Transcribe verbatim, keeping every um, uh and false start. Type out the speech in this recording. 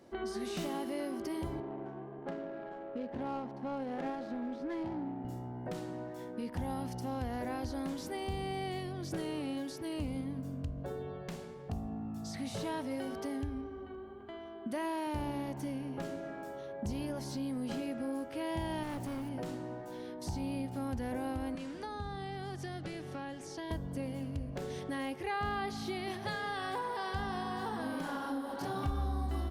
Згущавів дим, і кров твоя разом з ним, і кров твоя разом з ним, з ним, з ним. Згущавів дим, де ти діла всі мої букети, всі подаровані мною тобі фальсети, найкращі.